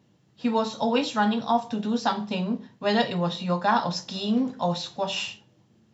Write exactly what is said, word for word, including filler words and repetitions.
He was always running off to do something, whether it was yoga or skiing or squash.